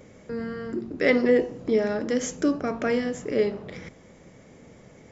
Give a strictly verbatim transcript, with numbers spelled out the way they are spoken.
mm and the ya there's two papayas and